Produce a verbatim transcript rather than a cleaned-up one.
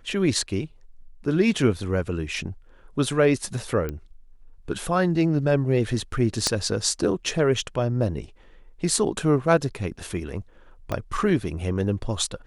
Shuisky, the leader of the revolution, was raised to the throne, but finding the memory of his predecessor still cherished by many, he sought to eradicate the feeling by proving him an impostor.